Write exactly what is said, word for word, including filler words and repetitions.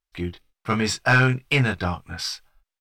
from his own inner darkness,